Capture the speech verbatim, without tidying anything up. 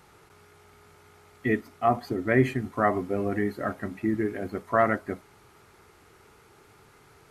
Its observation probabilities are computed as a product of